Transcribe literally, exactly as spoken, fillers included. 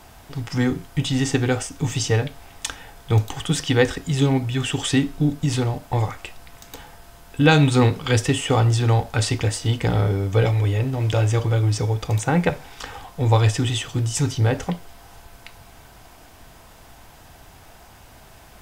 vous pouvez utiliser ces valeurs officielles. Donc pour tout ce qui va être isolant biosourcé ou isolant en vrac. Là, nous allons rester sur un isolant assez classique, hein, valeur moyenne, lambda zéro virgule zéro trente-cinq. On va rester aussi sur dix centimètres.